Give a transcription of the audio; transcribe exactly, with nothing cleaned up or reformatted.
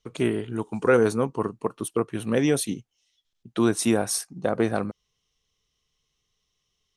que lo compruebes, ¿no? Por, por tus propios medios y, y tú decidas, ya ves al